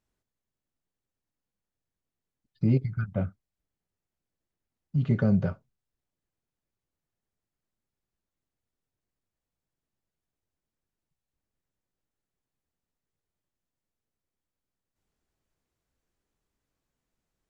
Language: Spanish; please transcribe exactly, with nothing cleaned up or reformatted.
Sí, que canta. Y que canta.